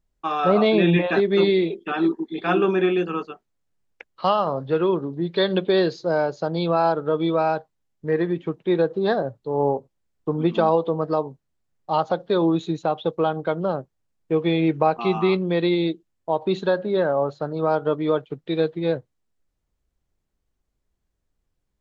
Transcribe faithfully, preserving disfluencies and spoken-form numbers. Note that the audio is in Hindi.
नहीं नहीं, अपने लिए मेरी टाइम भी। तो टाइम निकाल लो मेरे लिए थोड़ा सा। हाँ जरूर, वीकेंड पे स- शनिवार रविवार मेरी भी छुट्टी रहती है, तो तुम भी हम्म, चाहो तो मतलब आ सकते हो, इस हिसाब से प्लान करना। क्योंकि बाकी हाँ दिन मेरी ऑफिस रहती है और शनिवार रविवार छुट्टी रहती है।